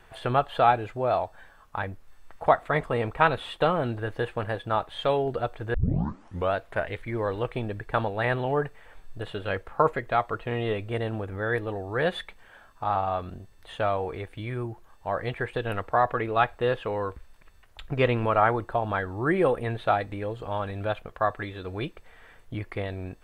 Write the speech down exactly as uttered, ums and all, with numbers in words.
some upside as well. I'm quite frankly am kind of stunned that this one has not sold up to this, but uh, if you are looking to become a landlord, this is a perfect opportunity to get in with very little risk. Um, so if you are interested in a property like this, or getting what I would call my real inside deals on investment properties of the week, you can